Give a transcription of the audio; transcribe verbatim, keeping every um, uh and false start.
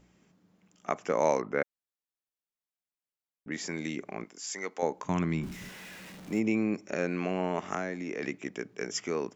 After all that, recently on the Singapore economy needing a more highly educated and skilled